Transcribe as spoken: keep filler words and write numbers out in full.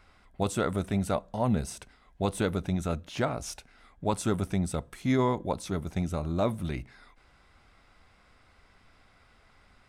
whatsoever things are honest, whatsoever things are just, whatsoever things are pure, whatsoever things are lovely,